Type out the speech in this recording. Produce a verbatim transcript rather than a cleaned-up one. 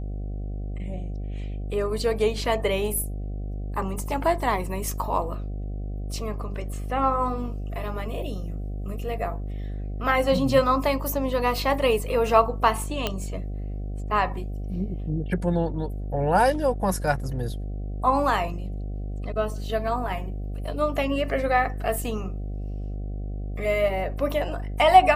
É. Eu joguei xadrez há muito tempo atrás, na escola. Tinha competição, era maneirinho, muito legal. Mas hoje em dia eu não tenho costume de jogar xadrez, eu jogo paciência, sabe? Tipo no, no online ou com as cartas mesmo? Online. Eu gosto de jogar online. Eu não tenho ninguém pra jogar assim. É, porque é legal.